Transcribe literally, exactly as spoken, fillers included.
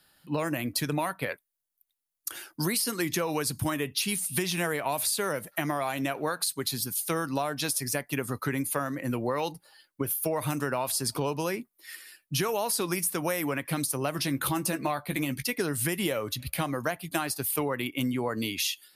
learning to the market. Recently, Joe was appointed Chief Visionary Officer of M R I Networks, which is the third largest executive recruiting firm in the world with four hundred offices globally. Joe also leads the way when it comes to leveraging content marketing, in particular video, to become a recognized authority in your niche.